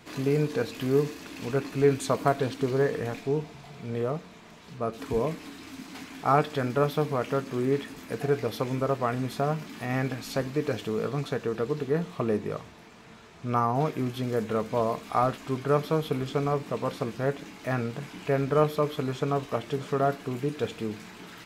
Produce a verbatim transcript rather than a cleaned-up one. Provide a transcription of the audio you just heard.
Clean test tube गोटे clean सफा test tube रे यहाकू नियो बा थुओ आठ tenders of water to it एथिरे दस बुंदार पानी मिसा and sec the test tube एवं से ट्यूबटा को टिके हलै दियो। Now using A drop are two drops of solution of copper sulphate and ten drops of solution of caustic soda to the test tube.